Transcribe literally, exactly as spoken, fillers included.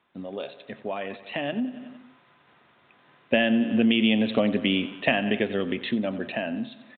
in the list. If y is ten, then the median is going to be ten because there will be two number tens.